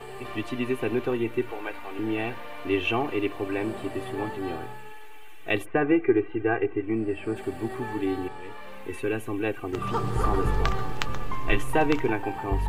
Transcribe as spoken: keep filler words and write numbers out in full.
et d'utiliser sa notoriété pour mettre en lumière les gens et les problèmes qui étaient souvent ignorés. Elle savait que le sida était l'une des choses que beaucoup voulaient ignorer, et cela semblait être un défi sans espoir. Elle savait que l'incompréhension